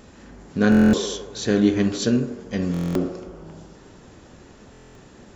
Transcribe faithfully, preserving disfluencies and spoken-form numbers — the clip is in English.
Nandos Sally Hansen and Viu